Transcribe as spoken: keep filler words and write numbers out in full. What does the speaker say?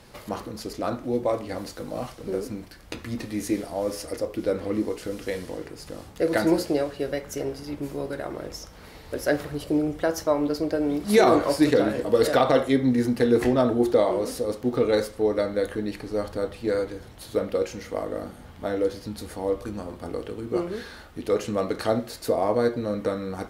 macht uns das Land urbar, die haben es gemacht. Und mhm. das sind Gebiete, die sehen aus, als ob du da einen Hollywood-Film drehen wolltest. Ja, ja gut, Ganz sie mussten ja auch hier wegziehen, die Siebenbürger damals. Weil es einfach nicht genügend Platz war, um das Unternehmen zu Ja, sicherlich. Aber es ja. gab halt eben diesen Telefonanruf da mhm. aus, aus Bukarest, wo dann der König gesagt hat, hier zu seinem deutschen Schwager, meine Leute sind zu faul, bringen wir ein paar Leute rüber. Mhm. Die Deutschen waren bekannt zu arbeiten und dann hat